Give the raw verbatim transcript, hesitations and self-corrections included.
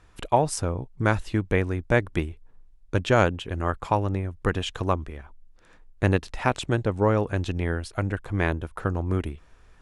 Also Matthew Bailey Begbie, a judge in our colony of British Columbia, and a detachment of Royal Engineers under command of Colonel Moody,